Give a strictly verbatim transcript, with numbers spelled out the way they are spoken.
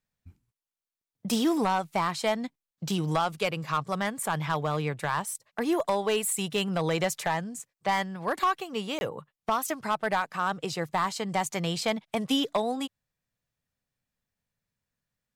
Do you love fashion? Do you love getting compliments on how well you're dressed? Are you always seeking the latest trends? Then we're talking to you. Boston Proper dot com is your fashion destination and the only